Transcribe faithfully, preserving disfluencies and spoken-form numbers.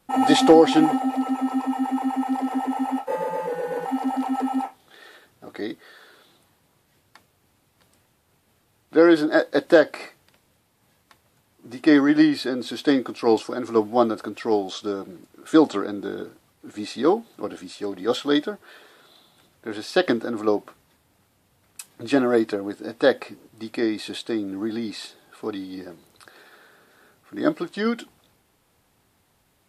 distortion. Okay. There is an attack, decay release and sustain controls for envelope one that controls the filter and the V C O, or the V C O, the oscillator. There's a second envelope generator with attack, decay, sustain, release for the um, for the amplitude.